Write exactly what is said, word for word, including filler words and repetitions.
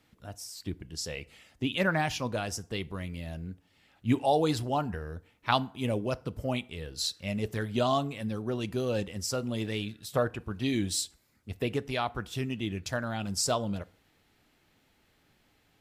that's stupid to say. The international guys that they bring in, you always wonder how, you know, what the point is. And if they're young and they're really good and suddenly they start to produce, if they get the opportunity to turn around and sell them at a